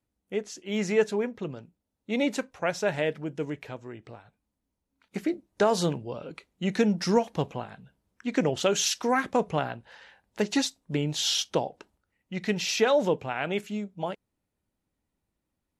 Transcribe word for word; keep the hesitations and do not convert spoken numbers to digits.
it's easier to implement. You need to press ahead with the recovery plan. If it doesn't work, you can drop a plan. You can also scrap a plan. They just mean stop. You can shelve a plan if you might